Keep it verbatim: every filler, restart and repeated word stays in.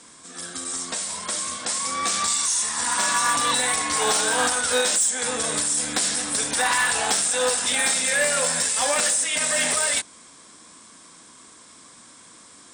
The truth, the battles of you, you. I want to see everybody.